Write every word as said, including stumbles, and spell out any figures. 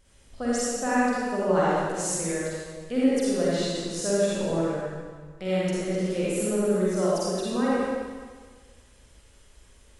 Place the fact of the life of the spirit in its relation to social order, and indicate some of the results which might